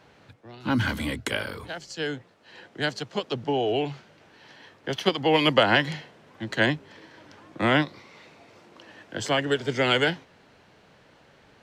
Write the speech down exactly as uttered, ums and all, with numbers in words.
Right. I'm having a go. We have to, we have to put the ball, we have to put the ball in the bag, okay? All right. Now slide a bit to the driver.